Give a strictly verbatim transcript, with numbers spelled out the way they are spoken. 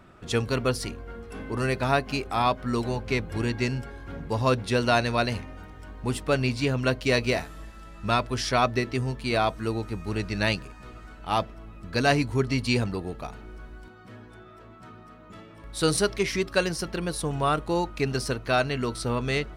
जमकर बरसी। उन्होंने कहा कि आप लोगों के बुरे दिन बहुत जल्द आने वाले हैं। मुझ पर निजी हमला किया गया है। मैं आपको श्राप देती हूं कि आप लोगों के बुरे दिन आएंगे। आप गला ही घोट दीजिए हम लोगों का। संसद के शीतकालीन सत्र में सोमवार को केंद्र सरकार ने लोकसभा में